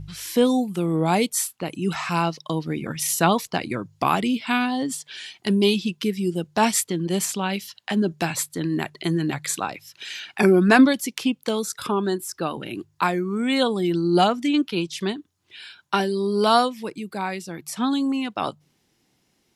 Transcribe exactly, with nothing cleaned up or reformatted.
fulfill the rights that you have over yourself, that your body has, and may He give you the best in this life and the best in that in the next life. And remember to keep those comments going. I really love the engagement. I love what you guys are telling me about